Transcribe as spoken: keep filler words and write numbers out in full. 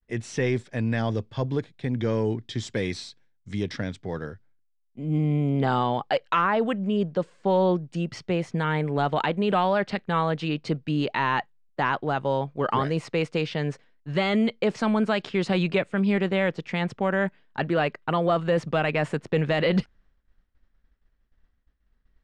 it's safe, and now the public can go to space via transporter? No, I, I would need the full Deep Space Nine level. I'd need all our technology to be at that level. We're on right. these space stations. Then if someone's like, here's how you get from here to there, it's a transporter, I'd be like, I don't love this, but I guess it's been vetted.